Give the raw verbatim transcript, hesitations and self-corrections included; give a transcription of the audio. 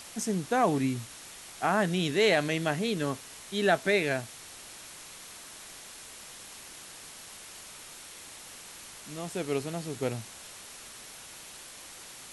Centauri. Ah, ni idea, me imagino. Y la pega. No sé, pero suena súper.